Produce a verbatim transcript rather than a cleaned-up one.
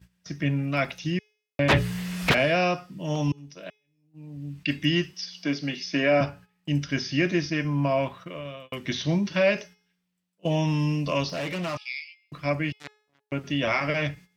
Ich bin aktiv bei Gaia und ein Gebiet, das mich sehr interessiert, ist eben auch äh, Gesundheit. Und aus eigener Erfahrung habe ich über die Jahre